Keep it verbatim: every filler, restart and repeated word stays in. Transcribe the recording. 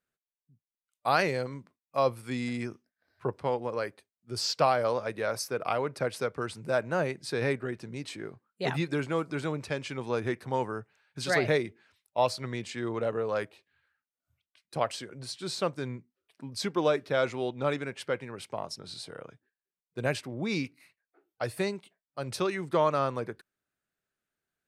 I am of the propo like the style, I guess, that I would touch that person that night, say, hey, great to meet you. Yeah. Like you, there's no there's no intention of like, hey, come over. It's just right. like, hey, awesome to meet you, whatever, like talk to you. It's just something super light, casual, not even expecting a response necessarily. The next week, I think until you've gone on like a